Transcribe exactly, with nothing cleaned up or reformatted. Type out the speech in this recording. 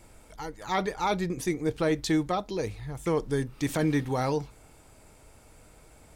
I, I, I didn't think they played too badly. I thought they defended well.